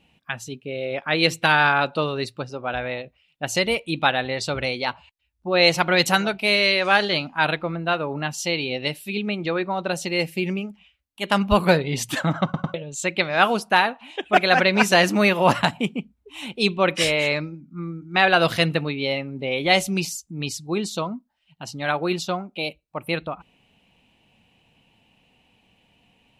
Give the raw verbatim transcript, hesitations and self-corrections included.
Así que ahí está todo dispuesto para ver la serie y para leer sobre ella. Pues aprovechando que Valen ha recomendado una serie de filming, yo voy con otra serie de filming que tampoco he visto, pero sé que me va a gustar porque la premisa es muy guay y porque me ha hablado gente muy bien de ella. Es Miss, Miss Wilson, la señora Wilson, que, por cierto,